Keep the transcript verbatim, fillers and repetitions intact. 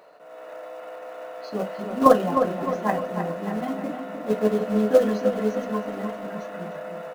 Su objetivo era progresar económicamente y por detrimento de los intereses nacionales de Castilla.